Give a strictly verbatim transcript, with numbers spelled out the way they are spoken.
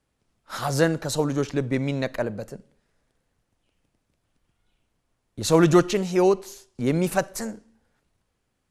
ሐዘን ከሰው ልጆች ልብ የሚነቀልበትን የሰው ልጆችን ሕይወት የሚፈትን